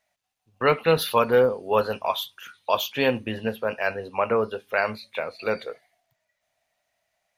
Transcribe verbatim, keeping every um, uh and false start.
Bruckner's father was an Aust- Austrian businessman and his mother was a French translator.